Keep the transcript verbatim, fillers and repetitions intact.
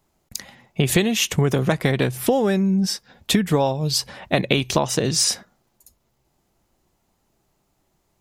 He finished with a record of four wins, two draws, and eight losses.